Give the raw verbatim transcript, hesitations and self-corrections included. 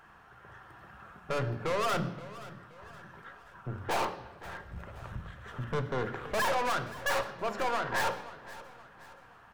Let's go on. Let's go on. Let's go on.